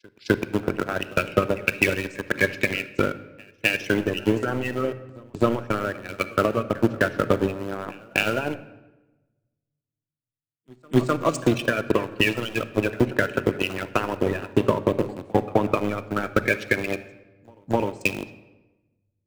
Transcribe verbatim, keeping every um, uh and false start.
sőt, munkatállítással vette ki a részét a Kecskemét első idei győzelméből. Izamosan a legnehezebb feladat a Puskás Akadémia ellen. Viszont azt is el tudom képzelni, hogy a Puskás Akadémia támadójátéka akadozni fog pont amiatt, mert a Kecskemét valószínű